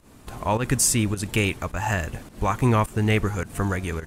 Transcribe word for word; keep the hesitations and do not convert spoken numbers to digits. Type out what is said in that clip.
All I could see was a gate up ahead, blocking off the neighborhood from regular